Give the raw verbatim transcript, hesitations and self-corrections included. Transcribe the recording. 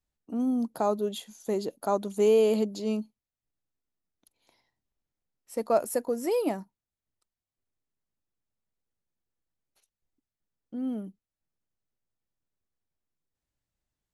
Hum, caldo de feijão, caldo verde. Você, co- você cozinha? Hum,